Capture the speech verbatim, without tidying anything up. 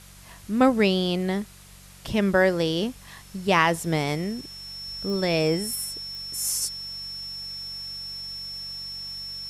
Marine, Kimberly, Yasmin, Liz,